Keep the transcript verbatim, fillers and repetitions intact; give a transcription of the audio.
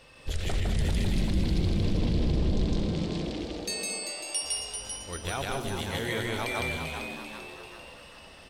We're down in the area.